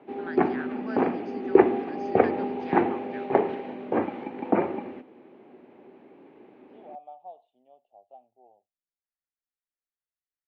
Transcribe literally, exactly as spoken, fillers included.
慢慢加，不会一次就可能十分钟加好这样。其实我还蛮好奇，你有挑战过